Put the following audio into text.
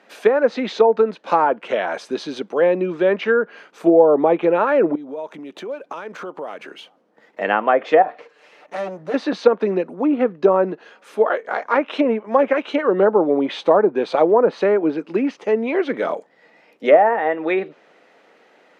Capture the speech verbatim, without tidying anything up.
Fantasy Sultans Podcast. This is a brand new venture for Mike and I, and we welcome you to it. I'm Trip Rogers. And I'm Mike Shack. And this is something that we have done for, I, I can't even, Mike, I can't remember when we started this. I want to say it was at least ten years ago. Yeah, and we've